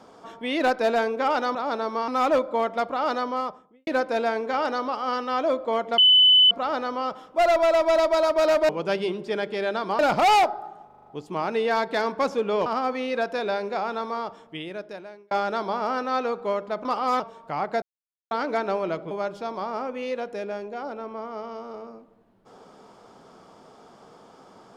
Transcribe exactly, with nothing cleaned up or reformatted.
వీర తెలంగాణ ప్రాణమా నాలుగు కోట్ల ప్రాణమా వీర తెలంగాణ నాలుగు కోట్ల ప్రాణమా బల బల బల బల బల ఉదయించిన కిరణమా ఉస్మానియా క్యాంపసులో వీర తెలంగాణమా వీర తెలంగాణమా నాలుగు కోట్ల కాక ప్రాంగణములకు వర్షమా వీర తెలంగాణమా